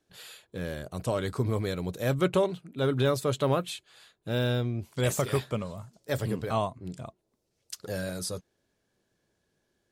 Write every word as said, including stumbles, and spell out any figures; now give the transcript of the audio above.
Eh, antagligen kommer vara med dem mot Everton. Lär väl bli hans första match. Eh, F A-cupen då va? F A-cupen, mm, ja. Mm. ja. Eh, så att